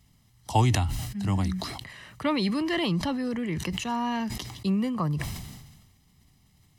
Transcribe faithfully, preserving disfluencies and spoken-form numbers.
거의 다 음. 들어가 있고요. 그러면 이분들의 인터뷰를 이렇게 쫙 읽는 거니까